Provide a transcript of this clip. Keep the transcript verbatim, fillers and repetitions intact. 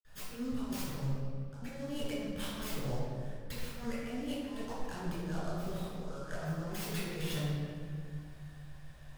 impossible, utterly impossible, to form any adequate idea of the horror of my situation.